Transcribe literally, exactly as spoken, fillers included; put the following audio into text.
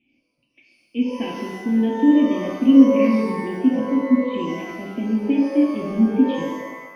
È stato il fondatore della prima grande biblioteca cappuccina statunitense ed in Sicilia.